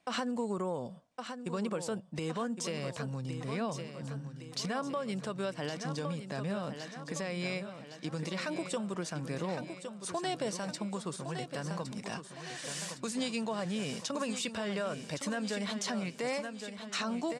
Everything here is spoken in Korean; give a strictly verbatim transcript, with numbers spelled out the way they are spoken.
한국으로 이번이 벌써 네 번째 방문인데요. 음, 지난번 인터뷰와 달라진 점이 있다면 그 사이에 이분들이 한국 정부를 상대로 손해배상 청구 소송을 냈다는 겁니다. 무슨 얘기인고 하니 천구백육십팔 년 베트남전이 한창일 때 한국